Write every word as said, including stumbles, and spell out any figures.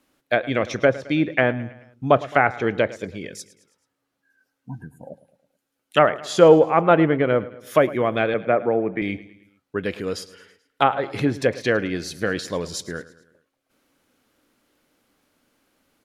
at, you know, at your best speed and much faster in dex than he is. Wonderful. All right, so I'm not even going to fight you on that. That roll would be ridiculous. Uh, his dexterity is very slow as a spirit.